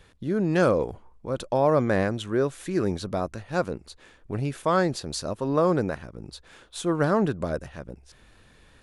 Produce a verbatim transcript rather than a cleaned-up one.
You know what are a man's real feelings about the heavens when he finds himself alone in the heavens, surrounded by the heavens.